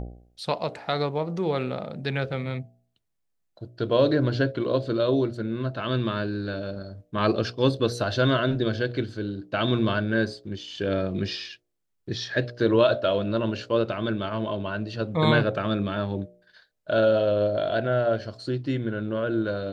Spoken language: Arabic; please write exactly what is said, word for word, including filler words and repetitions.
سقط حاجة برضو ولا الدنيا تمام؟ كنت بواجه مشاكل اه في الاول في ان انا اتعامل مع ال- مع الاشخاص، بس عشان انا عندي مشاكل في التعامل مع الناس، مش مش مش حتة الوقت او ان انا مش فاضي اتعامل معاهم او ما عنديش دماغ اه. اتعامل معاهم. آه، انا شخصيتي من النوع